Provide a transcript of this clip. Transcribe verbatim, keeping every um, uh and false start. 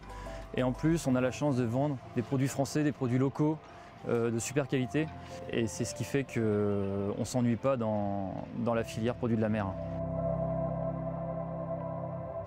Et en plus, on a la chance de vendre des produits français, des produits locaux, euh, de super qualité. Et c'est ce qui fait qu'on ne s'ennuie pas dans, dans la filière produits de la mer.